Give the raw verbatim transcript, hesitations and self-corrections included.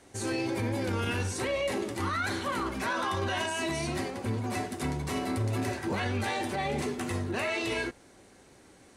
Swing, swing, uh-huh. Come on, let's swing. When they play, they